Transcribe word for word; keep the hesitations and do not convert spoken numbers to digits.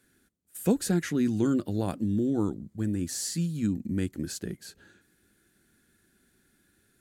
Folks actually learn a lot more when they see you make mistakes.